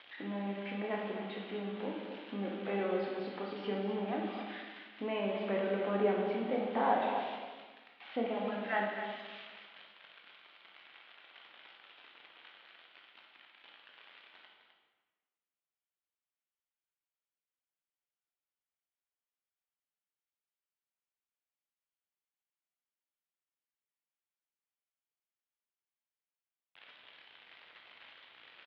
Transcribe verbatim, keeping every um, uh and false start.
como que me gaste mucho tiempo, no- pero es una suposición mía. Nel, pero lo podríamos intentar. Sería bacano.